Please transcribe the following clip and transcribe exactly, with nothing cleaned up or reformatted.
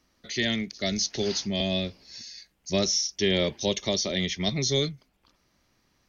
Erklären ganz kurz mal, was der Podcast eigentlich machen soll?